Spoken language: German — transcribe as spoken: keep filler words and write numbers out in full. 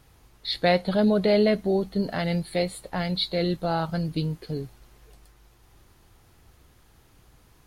Spätere Modelle boten einen fest einstellbaren Winkel.